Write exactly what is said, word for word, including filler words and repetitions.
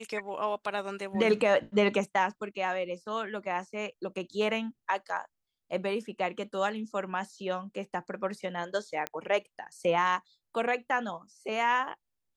que, o para dónde voy. Del que, del que estás, porque a ver, eso lo que hace, lo que quieren acá es verificar que toda la información que estás proporcionando sea correcta, sea correcta no, sea